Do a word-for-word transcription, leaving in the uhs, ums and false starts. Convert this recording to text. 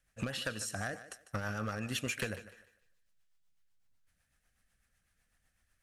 ماشيه بالساعات، ما ما عنديش مشكله.